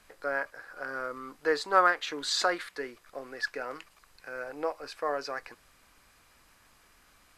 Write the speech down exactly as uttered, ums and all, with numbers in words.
that um, there's no actual safety on this gun, uh, not as far as I can.